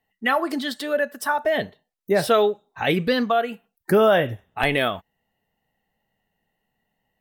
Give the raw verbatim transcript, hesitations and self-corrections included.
Now we can just do it at the top end. Yeah. So, how you been, buddy? Good. I know.